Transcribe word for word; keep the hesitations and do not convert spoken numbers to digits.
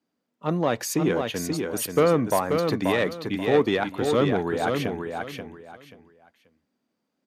Unlike sea Unlike urchins, sea urchins, the sperm the binds sperm to the egg before the acrosomal reaction. reaction.